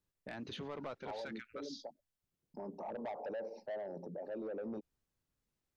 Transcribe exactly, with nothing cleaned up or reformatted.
يعني انت شوف اربعة آلاف هو ساكن المشكله بس. انت، ما انت اربعة آلاف فعلا هتبقى غاليه، لان